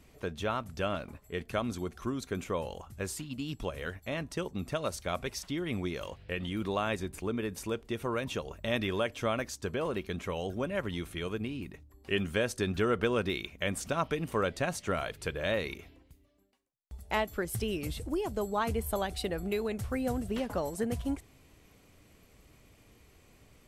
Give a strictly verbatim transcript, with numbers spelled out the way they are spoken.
The job done. It comes with cruise control, a C D player, and tilt and telescopic steering wheel, and utilize its limited slip differential and electronic stability control whenever you feel the need. Invest in durability and stop in for a test drive today. At Prestige, we have the widest selection of new and pre-owned vehicles in the King